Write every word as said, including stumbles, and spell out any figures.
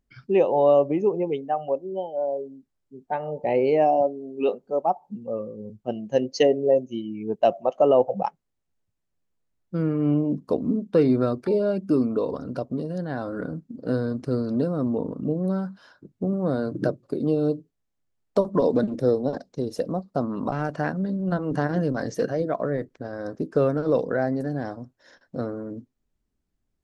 Liệu ờ, ví dụ như mình đang muốn ờ, tăng cái ờ, lượng cơ bắp ở phần thân trên lên thì tập mất có lâu không bạn? Ừm, cũng tùy vào cái cường độ bạn tập như thế nào nữa. Ờ, thường nếu mà muốn muốn muốn mà tập kiểu như tốc độ bình thường á, thì sẽ mất tầm ba tháng đến năm tháng thì bạn sẽ thấy rõ rệt là cái cơ nó lộ ra như thế nào. Ờ,